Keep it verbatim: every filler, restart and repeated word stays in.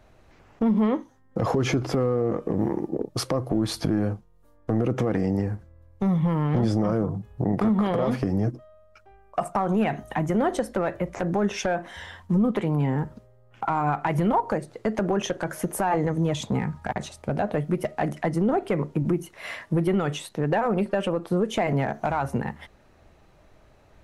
Угу. Хочет спокойствия, умиротворения. Угу. Не знаю, как угу. прав я, нет? Вполне. Одиночество – это больше внутреннее, а одинокость – это больше как социально-внешнее качество, да, то есть быть одиноким и быть в одиночестве, да, у них даже вот звучание разное.